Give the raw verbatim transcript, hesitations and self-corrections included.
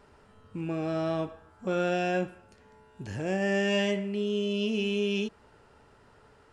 म प ध नि